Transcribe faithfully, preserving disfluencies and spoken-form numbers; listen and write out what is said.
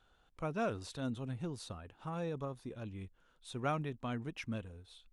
Pradelles stands on a hillside high above the Allier, surrounded by rich meadows.